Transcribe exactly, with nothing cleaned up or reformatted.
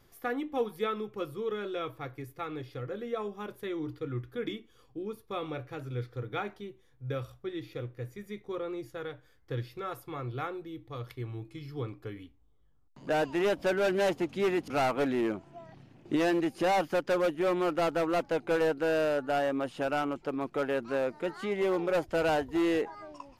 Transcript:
پاکستاني پوځیانو په زوره له پاکستانه شړلې او هر څه یې ورته لوټ کړي اوس په مرکز لښکرګاه کې د خپلې شل کسیزې کورنۍ سره تر شنه اسمان لاندې په خیمو کې ژوند کوي. دا درې څلور میاشتې کېږي راغلي یو یعنې چې هر څه توجه مو دا دولت ته کړې ده دا یې مشرانو ته مو کړې ده که چیرې یې مرسته راځي